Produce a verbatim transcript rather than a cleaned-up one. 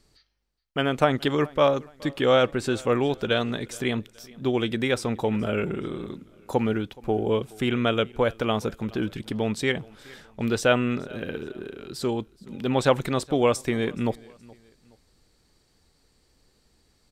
Men en tankevurpa tycker jag är precis vad det låter. Det är en extremt dålig idé som kommer, kommer ut på film eller på ett eller annat sätt kommer till uttryck i Bond-serien. Om det sen så det måste i alla fall kunna spåras till något